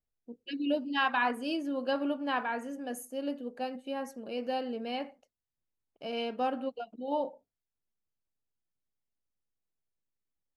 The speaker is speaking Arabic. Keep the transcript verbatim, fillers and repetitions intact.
وجابوا لبنى عبد العزيز، وجابوا لبنى عبد العزيز مثلت، وكان فيها اسمه ايه ده اللي مات، آه برضو جابوه.